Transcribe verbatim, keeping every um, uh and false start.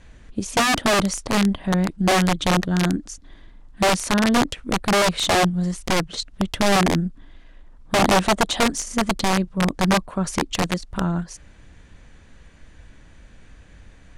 He seemed to understand her acknowledging glance, and a silent recognition was established between them, whenever the chances of the day brought them across each other's paths.